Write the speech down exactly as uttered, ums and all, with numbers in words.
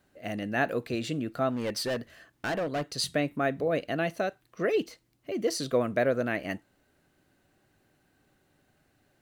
And in that occasion, you calmly had said, "I don't like to spank my boy," and I thought, great, hey, this is going better than I anticipated.